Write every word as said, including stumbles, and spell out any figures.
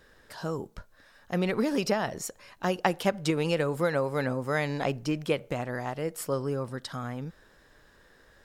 cope. I mean, it really does. I, I kept doing it over and over and over, and I did get better at it slowly over time.